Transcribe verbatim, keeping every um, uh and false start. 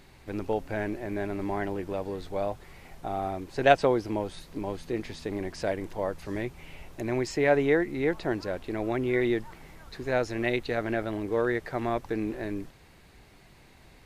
in the bullpen and then on the minor league level as well. Um, so that's always the most most interesting and exciting part for me. And then we see how the year year turns out. You know, one year, you two thousand eight, you have an Evan Longoria come up and, and